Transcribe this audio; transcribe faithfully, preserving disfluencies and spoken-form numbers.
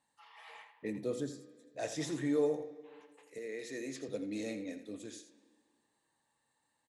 Entonces, así surgió eh, ese disco también. Entonces,